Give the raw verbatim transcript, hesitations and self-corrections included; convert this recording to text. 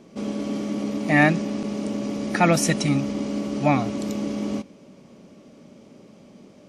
and color setting one.